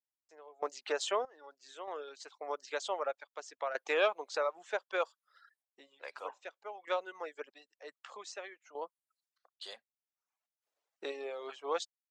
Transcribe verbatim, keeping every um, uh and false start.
C'est une revendication et en disant euh, cette revendication, on va la faire passer par la terreur, donc ça va vous faire peur. Et ils veulent faire peur au gouvernement, ils veulent être pris au sérieux, tu vois. Ok. Et euh, je vois,